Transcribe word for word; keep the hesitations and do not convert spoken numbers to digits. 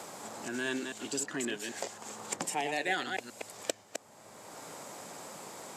And then you just kind of tie that down.